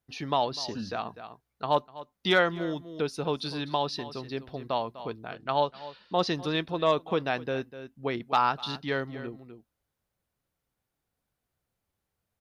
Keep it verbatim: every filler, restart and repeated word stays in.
去冒险这样。然后第二幕的时候就是冒险中间碰到的困难，然后冒险中间碰到的困难的尾巴就是第二幕的